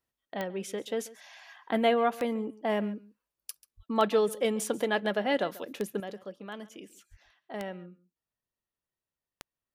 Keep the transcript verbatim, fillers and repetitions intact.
uh, researchers, and they were offering um, modules in something I'd never heard of, which was the medical humanities. Um,